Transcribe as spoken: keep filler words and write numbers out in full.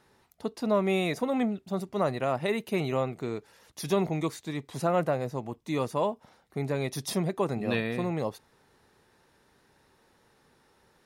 토트넘이 손흥민 선수뿐 아니라 해리 케인 이런 그 주전 공격수들이 부상을 당해서 못 뛰어서 굉장히 주춤했거든요. 네. 손흥민 없